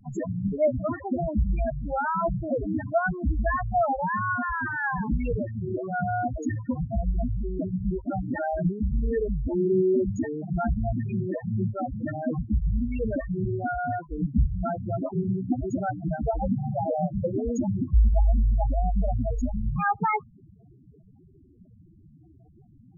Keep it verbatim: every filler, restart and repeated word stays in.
Levanta a mãozinha pro alto, vamos adorar!